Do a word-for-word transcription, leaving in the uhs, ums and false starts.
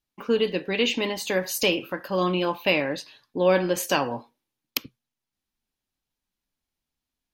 included the British Minister of State for Colonial Affairs, Lord Listowel.